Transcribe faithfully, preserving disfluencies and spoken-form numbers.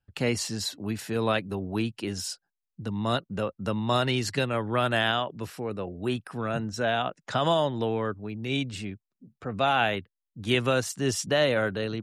cases, we feel like the week is the month, the, the money's going to run out before the week runs out. Come on, Lord, we need you. Provide. Give us this day our daily